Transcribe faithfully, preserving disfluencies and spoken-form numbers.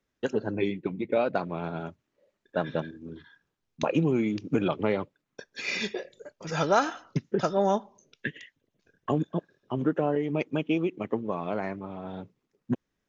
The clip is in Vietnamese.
Chắc là thanh niên cũng chỉ có tầm uh, tầm tầm bảy mươi bình luận thôi không? Thật á? Thật không không? ông ông ông cứ coi mấy mấy cái viết mà trong vợ làm uh,